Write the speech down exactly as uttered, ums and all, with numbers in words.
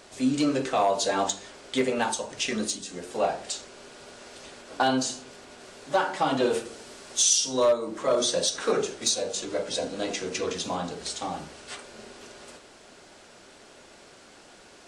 feeding the cards out, giving that opportunity to reflect. And that kind of slow process could be said to represent the nature of George's mind at this time.